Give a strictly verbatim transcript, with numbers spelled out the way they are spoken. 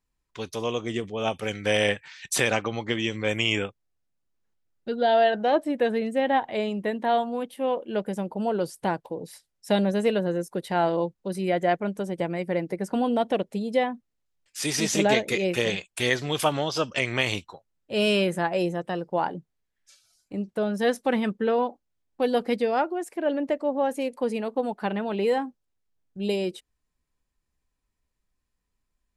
pues todo lo que yo pueda aprender será como que bienvenido. Pues la verdad, si te soy sincera, he intentado mucho lo que son como los tacos. O sea, no sé si los has escuchado o si allá de pronto se llame diferente, que es como una tortilla Sí, sí, y tú sí, la... que, que, Eso, que, que es muy famosa en México. esa, esa tal cual. Entonces, por ejemplo, pues lo que yo hago es que realmente cojo así, cocino como carne molida, le echo